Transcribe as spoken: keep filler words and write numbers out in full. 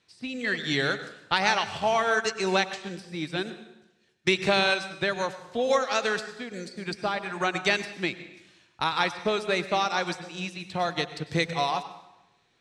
senior year, I had a hard election season because there were four other students who decided to run against me. Uh, I suppose they thought I was an easy target to pick off.